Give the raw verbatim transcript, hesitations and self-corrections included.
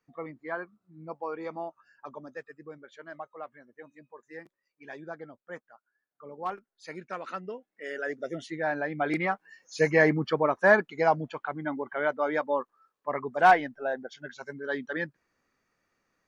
provincial no podríamos acometer este tipo de inversiones, además con la financiación cien por ciento y la ayuda que nos presta. Con lo cual, seguir trabajando, que la Diputación siga en la misma línea. Sé que hay mucho por hacer, que quedan muchos caminos en Huerca Vera todavía por, por recuperar y entre las inversiones que se hacen del Ayuntamiento